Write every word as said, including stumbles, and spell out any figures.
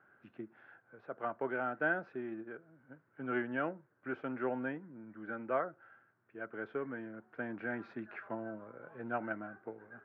Piqué. Ça prend pas grand temps, c'est une réunion, plus une journée, une douzaine d'heures. Puis après ça, bien, il y a plein de gens ici qui font euh, énormément pour...